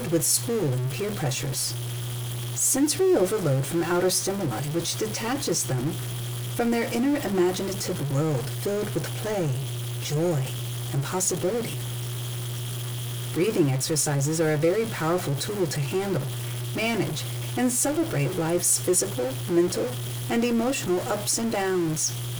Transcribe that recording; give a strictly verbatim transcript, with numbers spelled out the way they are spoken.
with school and peer pressures. Sensory overload from outer stimuli, which detaches them from their inner imaginative world filled with play, joy, and possibility. Breathing exercises are a very powerful tool to handle, manage, and celebrate life's physical, mental, and emotional ups and downs,